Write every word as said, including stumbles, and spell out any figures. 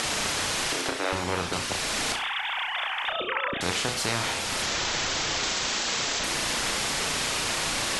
انت فاهم برضه. إرشاد سياحي.